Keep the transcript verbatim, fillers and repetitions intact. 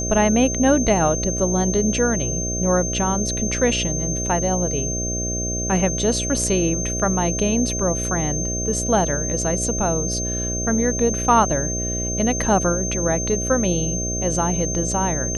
But I make no doubt of the London journey, nor of John's contrition and fidelity. I have just received from my Gainsborough friend this letter, as I suppose, from your good father, in a cover directed for me, as I had desired.